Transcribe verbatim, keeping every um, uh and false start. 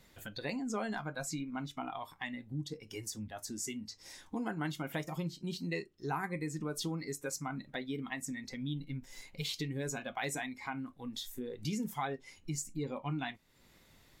verdrängen sollen, aber dass sie manchmal auch eine gute Ergänzung dazu sind. Und man manchmal vielleicht auch nicht in der Lage der Situation ist, dass man bei jedem einzelnen Termin im echten Hörsaal dabei sein kann. Und für diesen Fall ist Ihre Online-